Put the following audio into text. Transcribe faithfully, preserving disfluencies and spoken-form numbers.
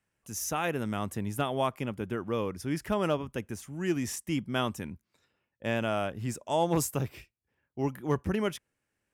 the side of the mountain. He's not walking up the dirt road. So he's coming up like this really steep mountain. And uh, he's almost like, we're we're pretty much